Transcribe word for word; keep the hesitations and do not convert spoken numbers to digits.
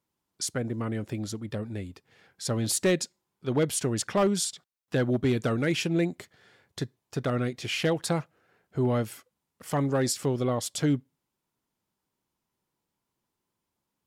spending money on things that we don't need. So instead, the web store is closed. There will be a donation link to, to donate to Shelter, who I've fundraised for the last two